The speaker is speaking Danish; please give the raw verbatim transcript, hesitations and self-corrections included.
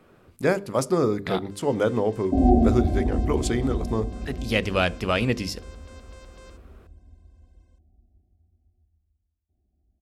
Ja, det var sådan noget klokken ja. to om natten over på, hvad hed det dengang, Blå Scene eller sådan noget? Ja, det var, det var en af de